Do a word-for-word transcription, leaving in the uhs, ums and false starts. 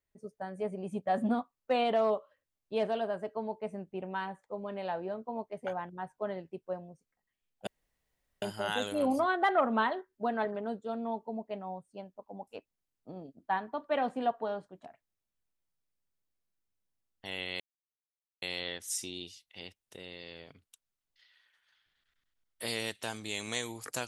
sustancias ilícitas, ¿no? Pero, y eso los hace como que sentir más como en el avión, como que se van más con el tipo de música. Entonces, Ajá, si uno anda normal, bueno, al menos yo no, como que no siento como que mmm, tanto, pero sí lo puedo escuchar. Eh, eh, sí, este, eh, también me gusta